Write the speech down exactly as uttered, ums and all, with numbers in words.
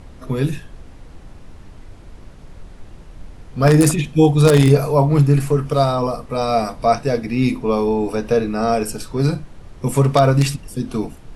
com ele. Mas desses poucos aí, alguns deles foram para para parte agrícola ou veterinária, essas coisas? Ou foram para a distância, feito tu?